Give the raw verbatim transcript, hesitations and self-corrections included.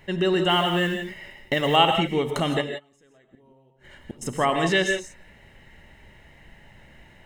and Billy Donovan, and a lot of people have come down and said, like, well, what's the problem? It's just